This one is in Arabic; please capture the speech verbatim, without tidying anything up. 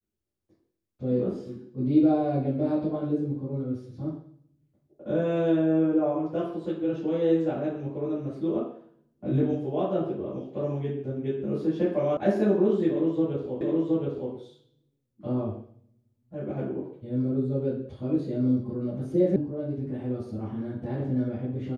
طيب، بس. ودي بقى جنبها طبعا لازم مكرونة بس، صح؟ أه لو عملتها في طاسة كبيرة شوية ينزل عليها بالمكرونة المسلوقة، قلبهم في بعض، هتبقى محترمة جدا جدا. بس مش هينفع معاها، عايز تعمل رز يبقى رز ابيض خالص، يبقى رز ابيض خالص، اه. هيبقى حلو برضه. يا اما رز ابيض خالص، يا اما مكرونة. بس هي فكرة المكرونة دي فكرة حلوة الصراحة. انا انت عارف ان انا ما بحبش